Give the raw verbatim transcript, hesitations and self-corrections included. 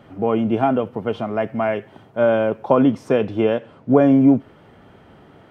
but in the hand of profession, like my uh, colleague said here, when you